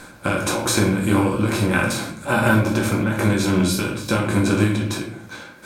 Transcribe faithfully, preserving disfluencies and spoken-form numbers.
uh, toxin you're looking at and the different mechanisms that Duncan's alluded to.